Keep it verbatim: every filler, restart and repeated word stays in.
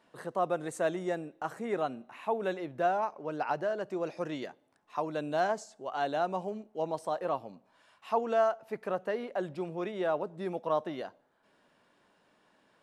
خطابا رساليا أخيرا حول الإبداع والعدالة والحرية، حول الناس وآلامهم ومصائرهم، حول فكرتي الجمهورية والديمقراطية.